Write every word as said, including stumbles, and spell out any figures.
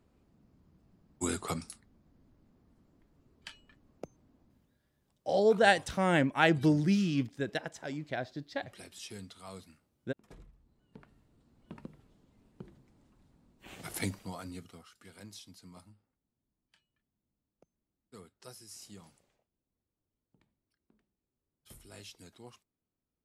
Welcome. All that time, I believed that that's how you cashed a check. Bleibst schön draußen. Er fängt nur an, hier wieder Spirenzchen zu machen. So, das ist hier. Das Fleisch nicht durch.